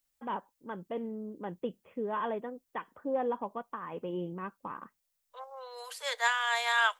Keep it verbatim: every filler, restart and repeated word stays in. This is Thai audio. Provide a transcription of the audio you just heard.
แบบเหมือนเป็นเหมือนติดเชื้ออะไรตั้งจากเพื่อนแล้วเขาก็ตายไปเองมากกว่า โอ้เสียดายอ่ะ